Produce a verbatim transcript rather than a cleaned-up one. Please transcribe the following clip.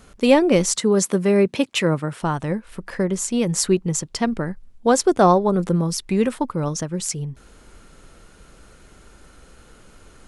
The youngest, who was the very picture of her father for courtesy and sweetness of temper, was withal one of the most beautiful girls ever seen.